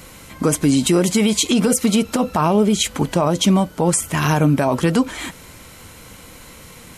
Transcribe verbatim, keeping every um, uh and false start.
Gospođi Đurđević i gospođi Topalović putovat ćemo po starom Beogradu.